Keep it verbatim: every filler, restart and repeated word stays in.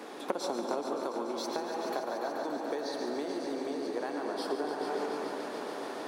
Presentar el protagonista carregat d'un pes més i més gran a mesura